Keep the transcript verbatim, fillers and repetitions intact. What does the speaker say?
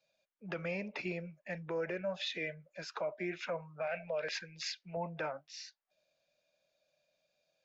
The main theme in "Burden of Shame" is copied from Van Morrison's "Moondance".